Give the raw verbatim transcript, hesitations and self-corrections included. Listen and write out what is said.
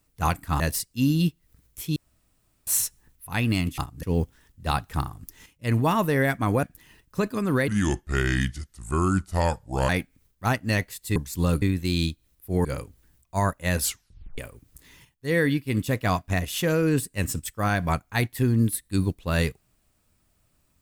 dot com. That's E T S financial dot com. And while they're at my web, click on the radio page at the very top right, right, right next to logo, the Forgo R S Radio. There you can check out past shows and subscribe on iTunes, Google Play,